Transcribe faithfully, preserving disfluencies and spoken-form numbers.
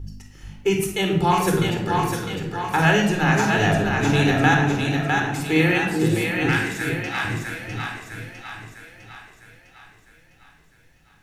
It's impossible, it's impossible, to breathe. And at international level, we need a man, we need a man, experience, experience, experience.